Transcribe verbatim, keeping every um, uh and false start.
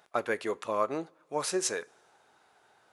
I beg your pardon, what is it?